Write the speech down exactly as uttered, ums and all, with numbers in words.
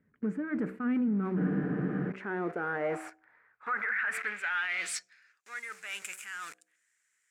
Was there a defining moment in your child's eyes, or in your husband's eyes, or in your bank account,